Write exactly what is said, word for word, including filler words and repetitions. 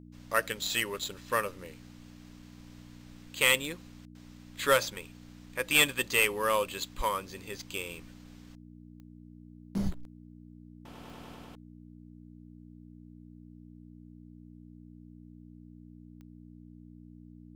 I can see what's in front of me. Can you? Trust me, at the end of the day we're all just pawns in his game.